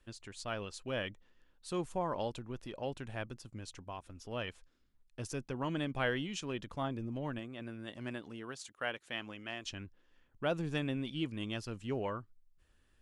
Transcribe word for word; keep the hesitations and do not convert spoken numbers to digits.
Mister Silas Wegg, so far altered with the altered habits of Mister Boffin's life, as that the Roman Empire usually declined in the morning and in the eminently aristocratic family mansion, rather than in the evening as of yore.